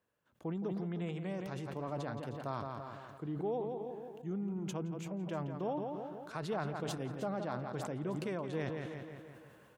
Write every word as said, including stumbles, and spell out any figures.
본인도 국민의힘에 다시 돌아가지 않겠다. 그리고 윤 전 총장도 가지 않을 것이다. 입당하지 않을 것이다. 이렇게 어제